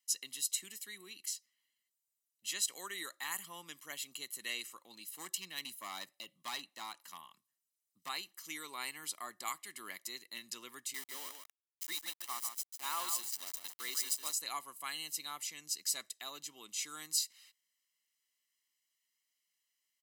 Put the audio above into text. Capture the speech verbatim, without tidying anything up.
in just two to three weeks. Just order your at-home impression kit today for only fourteen ninety-five at Byte dot com. Byte clear liners are doctor-directed and delivered to your door. Treatment costs thousands less than braces, plus they offer financing options, accept eligible insurance,